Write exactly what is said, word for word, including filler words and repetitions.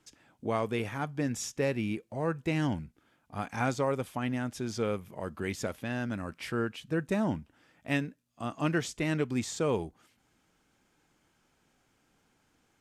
while they have been steady, are down, uh, as are the finances of our Grace F M and our church. They're down, and uh, understandably so.